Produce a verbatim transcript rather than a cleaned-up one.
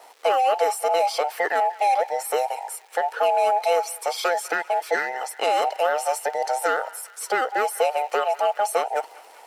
The new destination for unbeatable savings, from premium gifts to show-stopping flyers and irresistible desserts. Start by saving thirty-three percent with